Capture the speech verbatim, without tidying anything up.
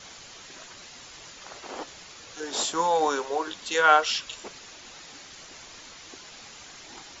Веселые мультяшки.